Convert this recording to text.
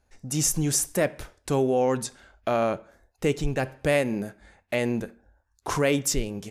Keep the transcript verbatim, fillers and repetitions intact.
this new step towards uh, taking that pen and creating